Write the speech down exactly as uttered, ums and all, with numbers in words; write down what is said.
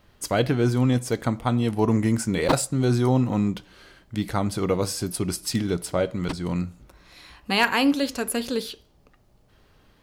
zweite Version jetzt der Kampagne. Worum ging es in der ersten Version und wie kam es, oder was ist jetzt so das Ziel der zweiten Version? Naja, eigentlich tatsächlich